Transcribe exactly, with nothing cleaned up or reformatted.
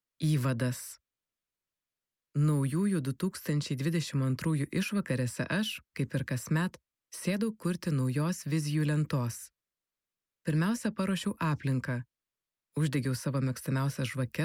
Įvadas. Naujųjų du tūkstančiai dvidešimt antrųjų išvakarėse aš, kaip ir kasmet, sėdau kurti naujos vizijų lentos. Pirmiausia, paruošiau aplinką. Uždegiau savo mėgstamiausias žvakes